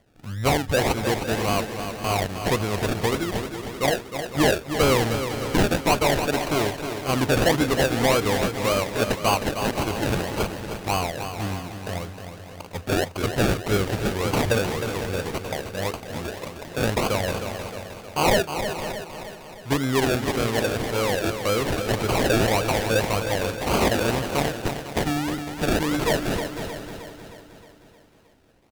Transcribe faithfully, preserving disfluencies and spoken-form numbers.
One person gives him um, um, positive capabilities. Oh, yeah, um, it's like all pretty cool. Um, because something that wasn't right though, as well, it's about it. Wow. A book, the positive, and so, I didn't really understand what it felt at first, because I feel like I felt like I was power and stuff.